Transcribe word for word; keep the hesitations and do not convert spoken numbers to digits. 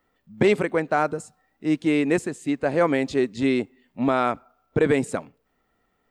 bem frequentadas e que necessita realmente de uma prevenção.